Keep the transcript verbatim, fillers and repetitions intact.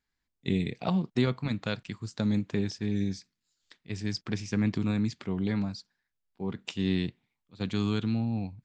Eh, ah, oh, te iba a comentar que justamente ese es, ese es precisamente uno de mis problemas, porque, o sea, yo duermo